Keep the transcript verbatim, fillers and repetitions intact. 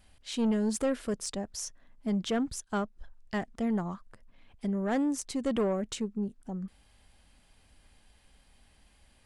She knows their footsteps and jumps up at their knock and runs to the door to meet them.